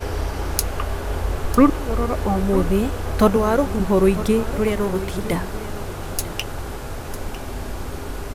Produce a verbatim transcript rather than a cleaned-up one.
Rũrũ ũmũthĩ tondũ wa rũhuho rũingĩ rũrĩa rũgũtinda